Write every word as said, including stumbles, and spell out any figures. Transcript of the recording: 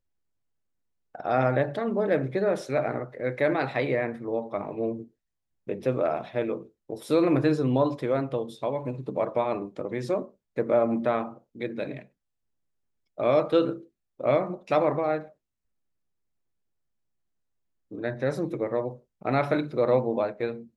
آه لعبتها على الموبايل قبل كده، بس لا انا بك- بتكلم على الحقيقة يعني في الواقع عموما. بتبقى حلوة، وخصوصا لما تنزل مالتي بقى انت واصحابك، ممكن تبقى أربعة على الترابيزة، تبقى ممتعة جدا يعني. اه تقدر. اه تلعب أربعة عادي. لا، انت لازم تجربه، انا هخليك تجربه بعد كده.